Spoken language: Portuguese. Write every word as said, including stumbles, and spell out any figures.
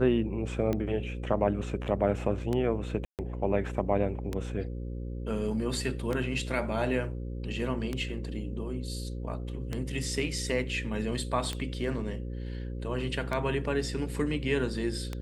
aí no seu ambiente de trabalho, você trabalha sozinho ou você tem colegas trabalhando com você? Uh, o meu setor, a gente trabalha geralmente entre dois, quatro, entre seis e sete, mas é um espaço pequeno, né? Então a gente acaba ali parecendo um formigueiro às vezes.